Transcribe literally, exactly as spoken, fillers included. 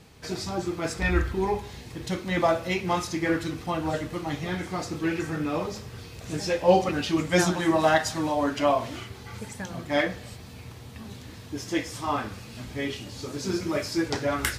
Exercise with my standard poodle. It took me about eight months to get her to the point where I could put my hand across the bridge of her nose and say open, and she would visibly relax her lower jaw. Okay? This takes time and patience. So this isn't like sit her down and